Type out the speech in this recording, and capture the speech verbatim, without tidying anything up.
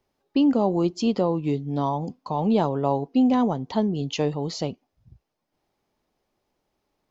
邊個會知道元朗港攸路邊間雲吞麵最好食